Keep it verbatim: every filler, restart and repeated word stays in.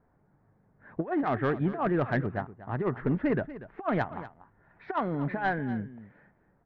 我小时候一到这个寒暑假啊，就是纯粹的放养了，上山